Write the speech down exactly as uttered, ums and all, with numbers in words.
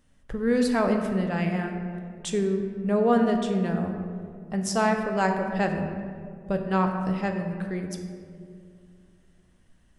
Peruse how infinite I am, to no one that you know, and sigh for lack of heaven, but not the heaven that creates me.